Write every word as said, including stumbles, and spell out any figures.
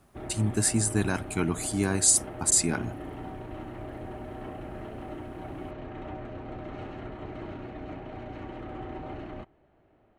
Síntesis de la arqueología espacial.